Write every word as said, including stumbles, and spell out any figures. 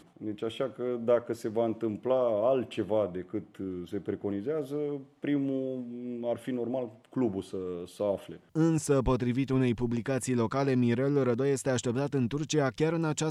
Deci așa că dacă se va întâmpla altceva decât se preconizează, primul ar fi normal clubul să, să afle. Însă, potrivit unei publicații locale, Mirel Rădoi este așteptat în Turcia chiar în această